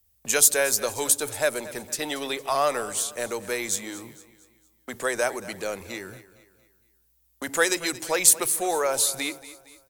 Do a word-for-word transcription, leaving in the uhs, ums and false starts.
just as the host of heaven continually honors and obeys you. We pray that would be done here. We pray that you'd place before us the